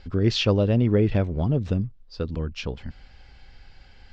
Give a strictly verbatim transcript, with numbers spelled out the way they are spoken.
"Grace shall at any rate have one of them," said Lord Chiltern.